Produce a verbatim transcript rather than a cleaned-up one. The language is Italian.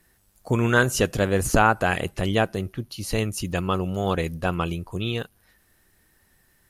Con un'ansia attraversata e tagliata in tutti i sensi da malumore e da malinconia